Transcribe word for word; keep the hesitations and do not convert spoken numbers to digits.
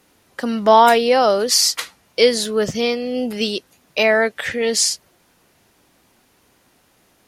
Cambios is within the Aracruz Municipality.